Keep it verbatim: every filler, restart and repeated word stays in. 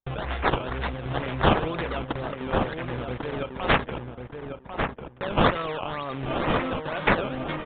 We'll get down to that. So, um,